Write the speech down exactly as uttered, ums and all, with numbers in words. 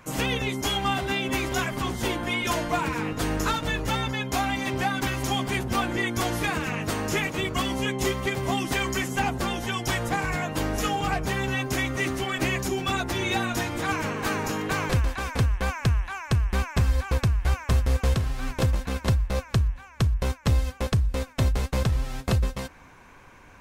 Say this to my ladies, life so she be alright. I've been rhyming, buying diamonds, want this blood here gon' shine. Candy rolls, you keep composure, wrist I froze you with time. So I dedicate this joint here to my behind time.